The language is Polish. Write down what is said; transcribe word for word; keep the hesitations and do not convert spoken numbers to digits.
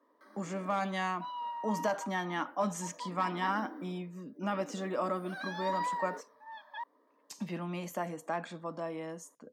używania, uzdatniania, odzyskiwania i w, nawet jeżeli Oroville próbuje na przykład w wielu miejscach jest tak, że woda jest